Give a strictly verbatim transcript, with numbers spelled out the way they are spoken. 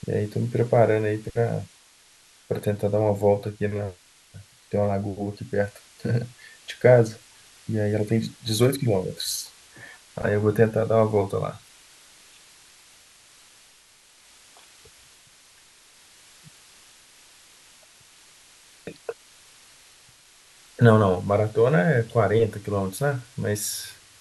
E aí tô me preparando aí pra, pra tentar dar uma volta aqui na. Tem uma lagoa aqui perto de casa. E aí ela tem dezoito quilômetros. Aí eu vou tentar dar uma volta lá. Não, não, maratona é quarenta quilômetros, né? Mas